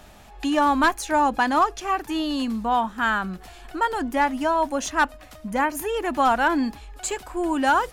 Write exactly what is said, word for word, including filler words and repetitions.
قیامت را بنا کردیم با هم، من و دریا و شب در زیر باران چه کولاک